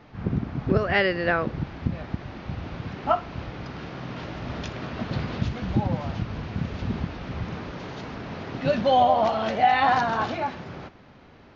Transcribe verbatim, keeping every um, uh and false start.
We'll edit it out. Yeah. Up. Good boy. Good boy, yeah. Here.